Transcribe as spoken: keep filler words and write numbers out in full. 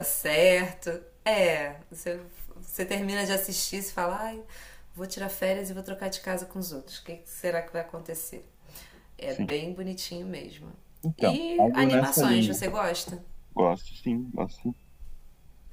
certo. É, você, você termina de assistir e fala, ai, vou tirar férias e vou trocar de casa com os outros. O que será que vai acontecer? É sim. Bem bonitinho mesmo. Então, e animações, você gosta? Gosto, sim, gosto sim.